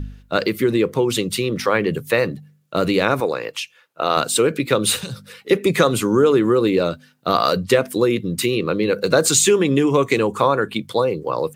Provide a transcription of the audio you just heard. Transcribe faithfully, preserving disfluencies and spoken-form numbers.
uh, if you're the opposing team trying to defend uh, the Avalanche. Uh, so it becomes it becomes really, really a, a depth-laden team. I mean, that's assuming Newhook and O'Connor keep playing well. If